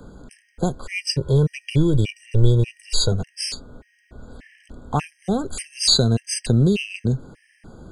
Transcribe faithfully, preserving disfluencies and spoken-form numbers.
That creates an ambiguity in the meaning of the sentence. I want the sentence to mean